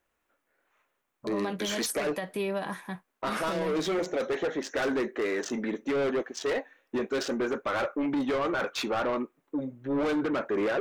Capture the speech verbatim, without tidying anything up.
Como eh, mantener pues, expectativa. Ajá, Ajá es una estrategia fiscal de que se invirtió, yo qué sé, y entonces en vez de pagar un billón, archivaron un buen de material